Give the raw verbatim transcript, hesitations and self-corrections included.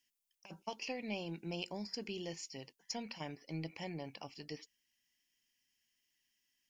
A bottler name may also be listed, sometimes independent of the distillery.